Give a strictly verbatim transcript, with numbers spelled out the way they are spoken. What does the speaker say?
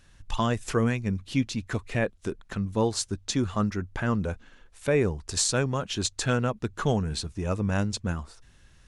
pie-throwing and cutie coquette that convulsed the two hundred pounder, failed to so much as turn up the corners of the other man's mouth.